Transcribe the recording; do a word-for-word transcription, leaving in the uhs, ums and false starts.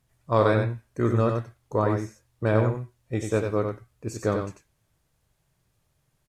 Oren, diwrnod, gwaith, mewn, eisteddfod, disgownt.